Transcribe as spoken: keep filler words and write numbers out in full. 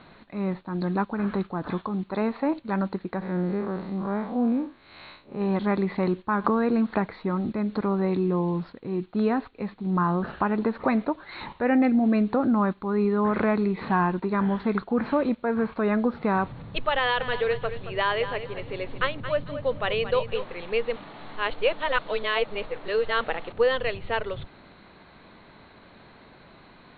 eh, estando en la cuarenta y cuatro con trece, la notificación llegó el cinco de junio, eh, realicé el pago de la infracción dentro de los eh, días estimados para el descuento, pero en el momento no he podido realizar, digamos, el curso y pues estoy angustiada. Y para dar mayores facilidades a quienes se les ha impuesto un comparendo entre el mes de para que puedan realizar los